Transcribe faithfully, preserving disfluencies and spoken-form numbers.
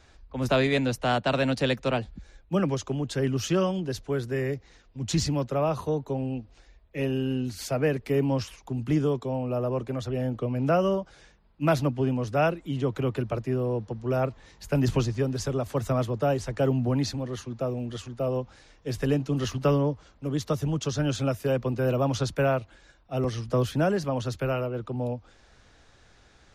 ¿Cómo está viviendo esta tarde-noche electoral? Bueno, pues con mucha ilusión, después de muchísimo trabajo, con el saber que hemos cumplido con la labor que nos habían encomendado. Más no pudimos dar y yo creo que el Partido Popular está en disposición de ser la fuerza más votada y sacar un buenísimo resultado, un resultado excelente, un resultado no visto hace muchos años en la ciudad de Pontevedra. Vamos a esperar a los resultados finales, vamos a esperar a ver cómo